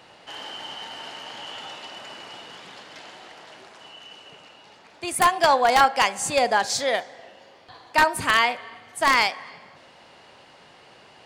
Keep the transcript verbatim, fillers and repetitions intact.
第三个我要感谢的是，刚才在